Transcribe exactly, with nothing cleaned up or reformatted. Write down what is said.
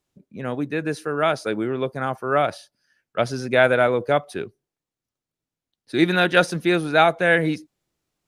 you know, we did this for Russ. Like, we were looking out for Russ. Russ is a guy that I look up to. So even though Justin Fields was out there, he's